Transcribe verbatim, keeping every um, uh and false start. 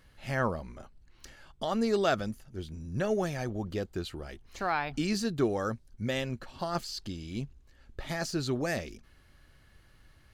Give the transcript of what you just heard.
harem. On the eleventh, there's no way I will get this right. Try. Isidore Mankowski passes away.